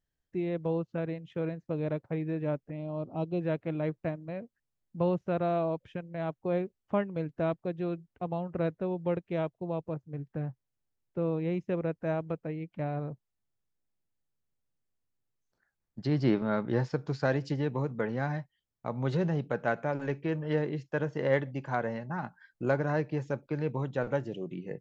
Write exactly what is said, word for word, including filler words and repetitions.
ये बहुत सारे इंश्योरेंस वगैरह खरीदे जाते हैं, और आगे जाके लाइफ टाइम में बहुत सारा ऑप्शन में आपको एक फंड मिलता है, आपका जो अमाउंट रहता है वो बढ़ के आपको वापस मिलता है। तो यही सब रहता है, आप बताइए क्या। जी जी, अ, यह सब तो सारी चीजें बहुत बढ़िया है। अब मुझे नहीं पता था, लेकिन यह इस तरह से ऐड दिखा रहे हैं ना, लग रहा है कि यह सबके लिए बहुत ज्यादा जरूरी है।